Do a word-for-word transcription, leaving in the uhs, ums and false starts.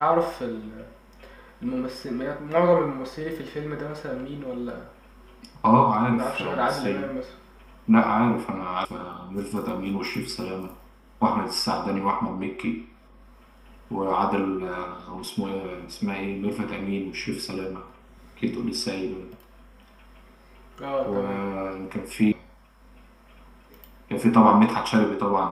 اعرف الممثل معظم الممثلين في الفيلم ده مثلا مين، ولا اه ما عارف اعرفش غير عادل ازاي. امام مثلا؟ لا عارف، انا عارف ميرفت امين وشريف سلامه واحمد السعداني واحمد مكي وعادل آه، واسمه ايه، اسمها ايه، ميرفت امين وشريف سلامه، اكيد تقول السيد. اه تمام. وكان في كان في طبعا مدحت شلبي طبعا